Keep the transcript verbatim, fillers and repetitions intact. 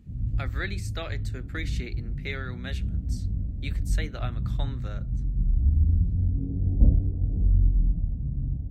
I've really started to appreciate imperial measurements. You could say that I'm a convert.